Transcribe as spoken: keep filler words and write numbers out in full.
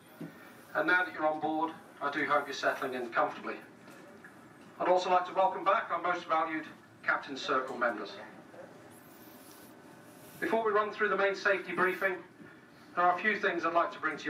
And now that you're on board, I do hope you're settling in comfortably. I'd also like to welcome back our most valued Captain's Circle members. Before we run through the main safety briefing, there are a few things I'd like to bring to you.